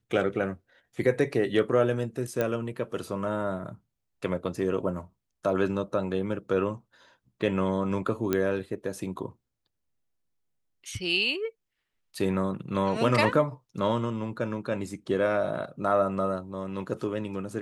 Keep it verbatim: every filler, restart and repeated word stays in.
Claro, claro. Fíjate que yo probablemente sea la única persona que me considero, bueno, tal vez no tan gamer, pero que no, nunca jugué al G T A cinco. ¿Sí? Sí, no, no, bueno, ¿Nunca? nunca, no, no, nunca, nunca, ni siquiera nada, nada, no, nunca tuve ningún